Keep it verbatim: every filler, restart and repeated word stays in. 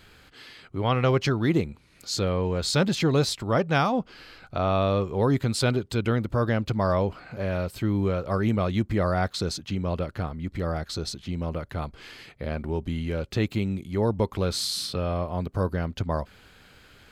We want to know what you're reading. So uh, send us your list right now, uh, or you can send it to, during the program tomorrow uh, through uh, our email, U P R access at gmail dot com, U P R access at gmail dot com. And we'll be uh, taking your book lists uh, on the program tomorrow.